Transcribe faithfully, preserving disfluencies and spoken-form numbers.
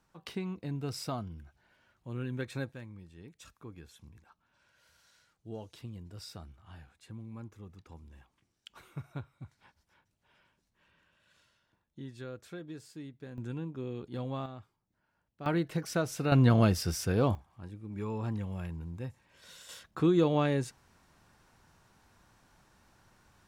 Walking in the Sun. 오늘 임백천의 백뮤직 첫 곡이었습니다. Walking in the Sun. 아유, 제목만 들어도 덥네요. 이 저 트래비스 이 밴드는 그 영화 파리 텍사스라는 영화 있었어요. 아주 그 묘한 영화였는데 그 영화에서